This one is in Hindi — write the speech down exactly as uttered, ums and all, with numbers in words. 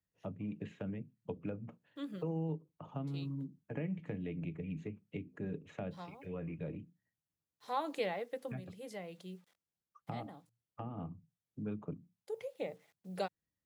अभी इस समय उपलब्ध, हुँ, हुँ। तो ठीक। हम रेंट कर लेंगे कहीं से एक सात हाँ। सीटर वाली गाड़ी। हाँ, किराए पे तो है मिल ना? ही जाएगी, है हाँ, ना? हाँ, बिल्कुल। तो ठीक है, गा